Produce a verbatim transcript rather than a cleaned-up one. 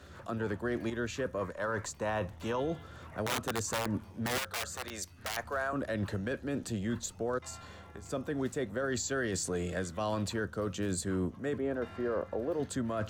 Under the great leadership of Eric's dad, Gil, I wanted to say Mayor Garcetti's background and commitment to youth sports is something we take very seriously as volunteer coaches who maybe interfere a little too much